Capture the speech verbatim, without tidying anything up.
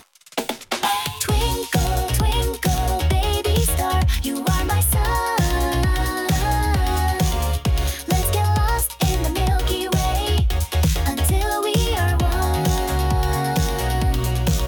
Twinkle, twinkle, baby star, you are my sun. Let's get lost in the Milky Way until we are one.